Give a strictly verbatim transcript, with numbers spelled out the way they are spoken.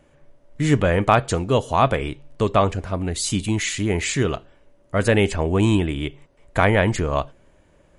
日本人把整个华北都当成他们的细菌实验室了，而在那场瘟疫里，感染者